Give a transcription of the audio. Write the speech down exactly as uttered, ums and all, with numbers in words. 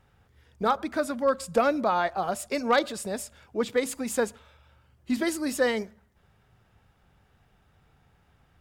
Not because of works done by us in righteousness, which basically says, he's basically saying,